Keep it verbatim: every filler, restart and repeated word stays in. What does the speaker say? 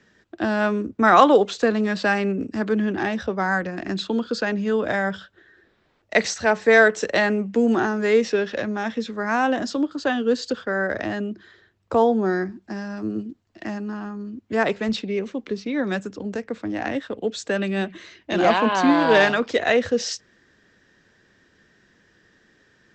Ehm, maar alle opstellingen zijn hebben hun eigen waarde en sommige zijn heel erg extravert en boem aanwezig en magische verhalen en sommige zijn rustiger en kalmer. Ehm, en ehm, ja, ik wens jullie heel veel plezier met het ontdekken van je eigen opstellingen en avonturen en Ja. ook je eigen